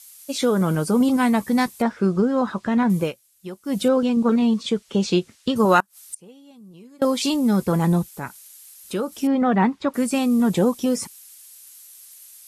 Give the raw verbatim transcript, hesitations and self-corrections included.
師匠の望みがなくなった不遇を儚んで、翌上元ごねん出家し、以後は、聖円入道親王と名乗った。承久の乱直前の承久